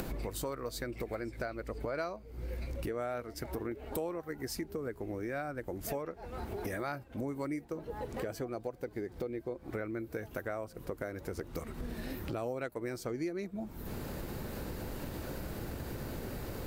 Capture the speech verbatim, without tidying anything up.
por sobre los ciento cuarenta metros cuadrados, que va a reunir todos los requisitos de comodidad, de confort y además muy bonito, que va a ser un aporte arquitectónico realmente destacado, ¿cierto?, acá en este sector. La obra comienza hoy día mismo.